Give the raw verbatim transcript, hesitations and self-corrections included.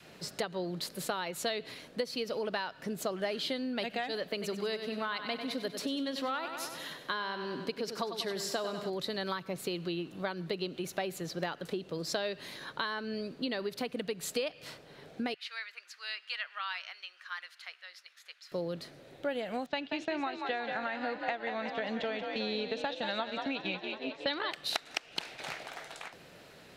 doubled the size. So this year's all about consolidation, making okay. sure that things, things are working right, right, making sure the team is right, um, because culture is so important. And like I said, we run big empty spaces without the people. So, um, you know, we've taken a big step, make sure everything's worked, get it right, and then kind of take those next steps forward. Brilliant. Well, thank you thank so, you much, so much, Joan, and I hope everyone's enjoyed the, the session, and lovely to meet you. Thank you so much.